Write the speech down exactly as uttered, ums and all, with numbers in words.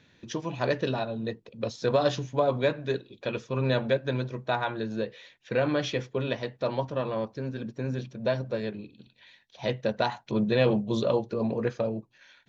بتشوفوا الحاجات اللي على النت، بس بقى شوفوا بقى بجد كاليفورنيا بجد المترو بتاعها عامل ازاي. فرام ماشية في كل حتة، المطرة لما بتنزل بتنزل تدغدغ ال- الحتة تحت، والدنيا بتبوظ أوي، بتبقى مقرفة أوي.